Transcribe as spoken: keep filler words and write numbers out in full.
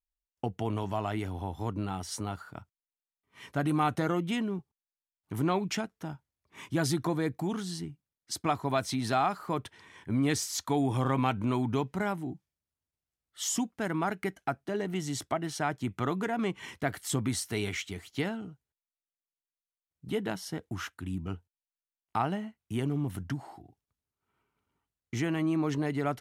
oponovala jeho hodná snacha. Tady máte rodinu, vnoučata, jazykové kurzy, splachovací záchod, městskou hromadnou dopravu, supermarket a televizi s padesáti programy, tak co byste ještě chtěl? Děda se ušklíbl, ale jenom v duchu. Že není možné dělat